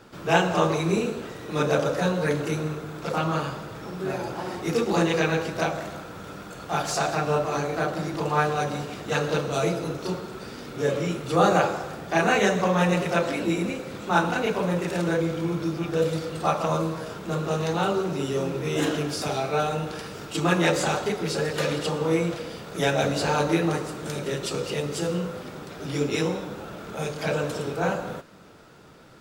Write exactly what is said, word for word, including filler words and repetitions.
Dan tahun ini mendapatkan ranking pertama. Nah, itu bukannya karena kita paksakan dalam hal kita pilih pemain lagi yang terbaik untuk jadi juara. Karena yang pemain yang kita pilih ini mantan ya pemain kita yang dari dulu dulu dari empat tahun enam tahun yang lalu, di Yongdae, Kim Sarang. Cuman yang sakit misalnya dari Chong Wei yang nggak bisa hadir, kayak Cho Tien Chen, Yun Il karena cedera.